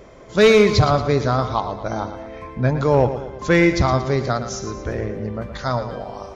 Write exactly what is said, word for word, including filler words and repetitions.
非常非常好的，能够非常非常慈悲。你们看我